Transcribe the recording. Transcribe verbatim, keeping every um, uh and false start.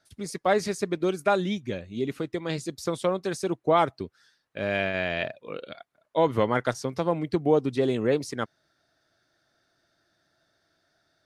os principais recebedores da liga, e ele foi ter uma recepção só no terceiro quarto. É, óbvio, a marcação estava muito boa do Jalen Ramsey na